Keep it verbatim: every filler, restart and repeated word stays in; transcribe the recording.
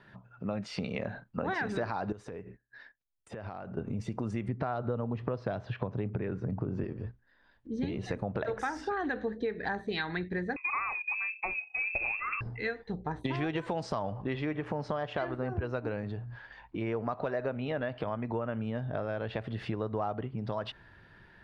Não tinha. Não Ué, tinha. Isso é errado, eu sei. Isso é errado. Isso, inclusive, tá dando alguns processos contra a empresa, inclusive. E gente, isso é eu tô complexo. passada, porque, assim, é uma empresa. Eu tô Desvio passada. de função. Desvio de função é a chave da empresa grande. E uma colega minha, né, que é uma amigona minha, ela era chefe de fila do Abre, então ela